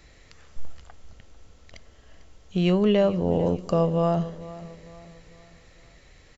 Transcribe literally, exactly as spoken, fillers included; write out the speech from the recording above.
юля волкова